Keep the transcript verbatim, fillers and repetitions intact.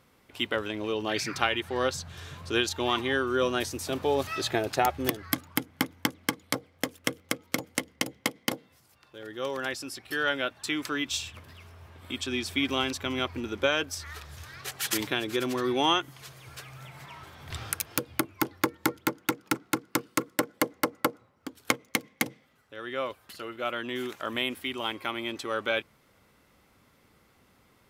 Keep everything a little nice and tidy for us. So they just go on here real nice and simple, just kind of tap them in. There we go, we're nice and secure. I've got two for each each of these feed lines coming up into the beds, so we can kind of get them where we want. There we go. So we've got our new our main feed line coming into our bed.